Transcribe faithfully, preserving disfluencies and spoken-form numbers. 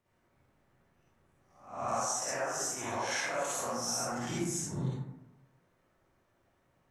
Bastia ist die Hauptstadt von San Luis.